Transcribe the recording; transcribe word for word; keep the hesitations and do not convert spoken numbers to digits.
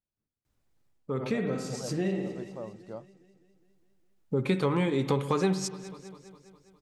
Ok, bah c'est Ouais, ça stylé. peut être pas mal, tu vois. Ok, tant mieux. Et ton troisième, c'est...